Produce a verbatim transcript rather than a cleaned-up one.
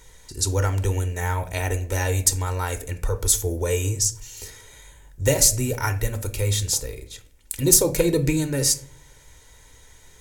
Is what I'm doing now, adding value to my life in purposeful ways. That's the identification stage. And it's okay to be in this